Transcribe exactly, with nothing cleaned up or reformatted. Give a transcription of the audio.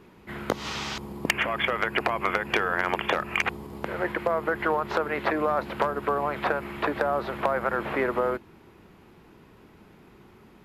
Foxtrot Victor Papa Victor, Hamilton start. Yeah, Victor Papa Victor one seventy-two, last departed Burlington, two thousand five hundred feet about.